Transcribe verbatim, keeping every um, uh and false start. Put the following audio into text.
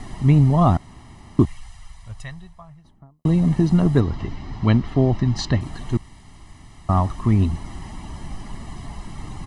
Meanwhile, attended by his family and his nobility, went forth in state to the child queen.